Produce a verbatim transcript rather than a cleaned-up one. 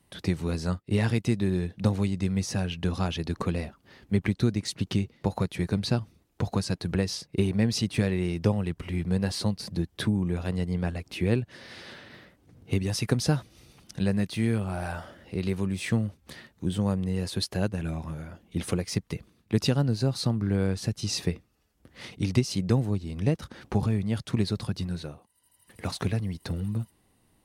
tous tes voisins et arrêter de, d'envoyer des messages de rage et de colère, mais plutôt d'expliquer pourquoi tu es comme ça, pourquoi ça te blesse. Et même si tu as les dents les plus menaçantes de tout le règne animal actuel, eh bien c'est comme ça. La nature euh, et l'évolution vous ont amené à ce stade, alors euh, il faut l'accepter. Le tyrannosaure semble satisfait. Il décide d'envoyer une lettre pour réunir tous les autres dinosaures. Lorsque la nuit tombe,